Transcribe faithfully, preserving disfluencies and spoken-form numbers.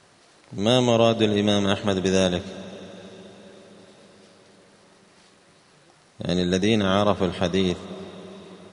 ما مراد الإمام أحمد بذلك؟ يعني الذين عرفوا الحديث